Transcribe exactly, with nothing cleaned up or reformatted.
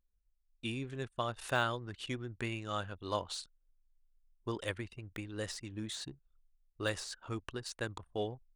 Even if I found the human being I have lost, will everything be less elusive, less hopeless than before?